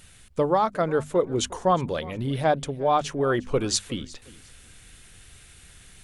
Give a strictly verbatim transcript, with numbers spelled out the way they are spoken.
The rock underfoot was crumbling, and he had to watch where he put his feet.